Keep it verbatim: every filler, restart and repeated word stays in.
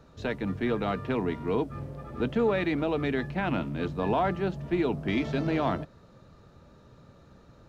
second Field Artillery Group, the two eighty millimeter cannon is the largest field piece in the Army.